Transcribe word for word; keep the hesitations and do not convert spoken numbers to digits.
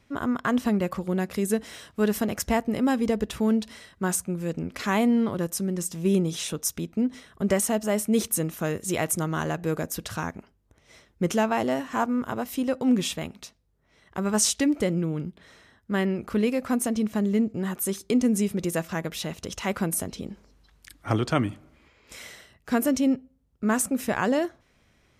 Am Anfang der Corona-Krise wurde von Experten immer wieder betont, Masken würden keinen oder zumindest wenig Schutz bieten und deshalb sei es nicht sinnvoll, sie als normaler Bürger zu tragen. Mittlerweile haben aber viele umgeschwenkt. Aber was stimmt denn nun? Mein Kollege Konstantin van Linden hat sich intensiv mit dieser Frage beschäftigt. Hi Konstantin. Hallo Tammy. Konstantin, Masken für alle?